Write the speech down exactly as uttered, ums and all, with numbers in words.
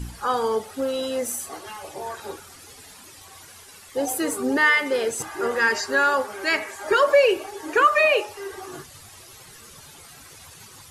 Oh, please. This is madness. Oh, gosh, no. Kofi! Kofi!